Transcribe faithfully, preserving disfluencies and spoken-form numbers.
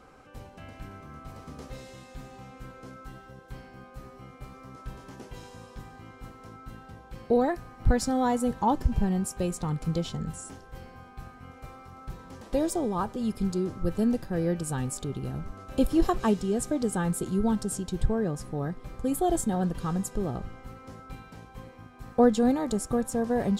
Or personalizing all components based on conditions. There's a lot that you can do within the Courier Design Studio. If you have ideas for designs that you want to see tutorials for, please let us know in the comments below. Or join our Discord server and